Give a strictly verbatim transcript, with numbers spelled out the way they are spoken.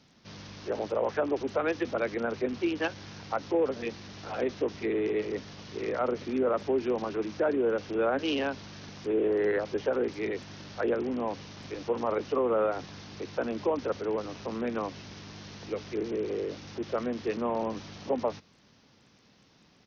Estamos trabajando justamente para que en Argentina, acorde a esto que eh, ha recibido el apoyo mayoritario de la ciudadanía, eh, a pesar de que hay algunos que en forma retrógrada están en contra, pero bueno, son menos los que eh, justamente no comparten.